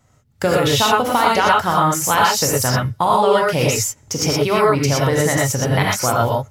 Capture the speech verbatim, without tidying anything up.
Go to shopify.com slash system, all lowercase, to take your retail business to the next level.